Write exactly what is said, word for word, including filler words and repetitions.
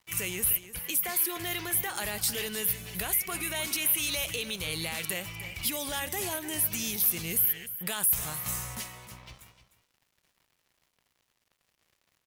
İstasyonlarımızda araçlarınız Gaspa güvencesiyle emin ellerde. Yollarda yalnız değilsiniz. Gaspa.